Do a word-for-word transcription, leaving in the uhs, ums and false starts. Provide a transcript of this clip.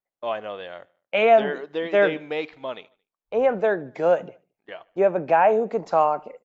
Oh, I know they are. And they're, they're, they're, they make money. And they're good. Yeah. You have a guy who can talk,